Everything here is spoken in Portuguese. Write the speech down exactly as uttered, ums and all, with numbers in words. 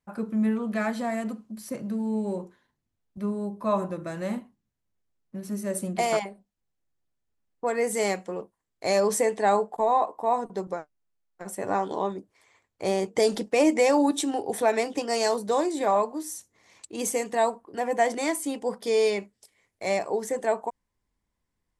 porque o primeiro lugar já é do, do, do Córdoba, né? Não sei se é assim que fala. É, por exemplo, é, o Central Có- Córdoba, sei lá o nome, é, tem que perder o último. O Flamengo tem que ganhar os dois jogos. E Central, na verdade, nem assim, porque é, o Central